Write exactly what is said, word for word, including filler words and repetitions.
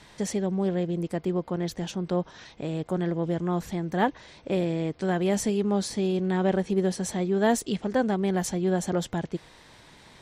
Ha sido muy reivindicativo con este asunto eh, con el Gobierno central. Eh, todavía seguimos sin haber recibido esas ayudas y faltan también las ayudas a los particulares.